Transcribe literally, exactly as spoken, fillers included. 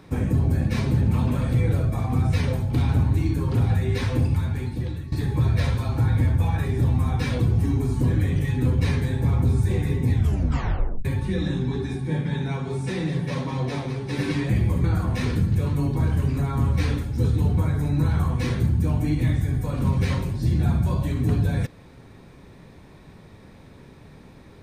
Asking for no help, she not fucking with that.